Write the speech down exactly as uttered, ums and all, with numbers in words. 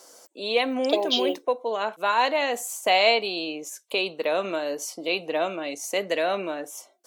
E é muito, Entendi. muito popular. Várias séries, K-dramas, J-dramas, C-dramas